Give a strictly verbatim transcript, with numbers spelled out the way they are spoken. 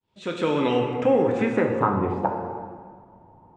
所長の当主生さんでした。